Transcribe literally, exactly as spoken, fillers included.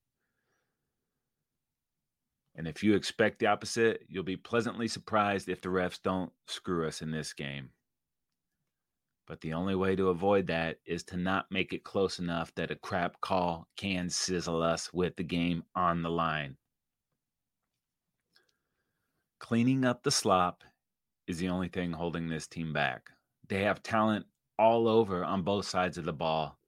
And if you expect the opposite, you'll be pleasantly surprised if the refs don't screw us in this game. But the only way to avoid that is to not make it close enough that a crap call can sizzle us with the game on the line. Cleaning up the slop is the only thing holding this team back. They have talent all over on both sides of the ball.